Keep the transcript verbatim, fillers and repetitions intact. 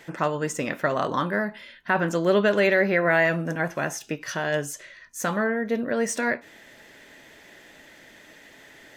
I'll probably sing it for a lot longer. Happens a little bit later here where I am in the Northwest because summer didn't really start.